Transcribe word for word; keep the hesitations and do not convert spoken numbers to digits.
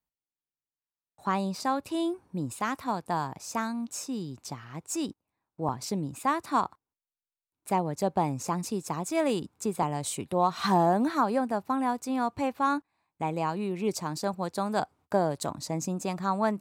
欢迎收听米萨头的香气杂记，我是米萨头。在我这本香气杂记里，记载了许多很好用的芳疗精油配方，来疗愈日常生活中的各种身心健康问